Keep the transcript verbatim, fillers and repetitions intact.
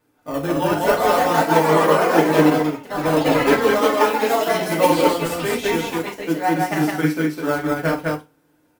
Space station.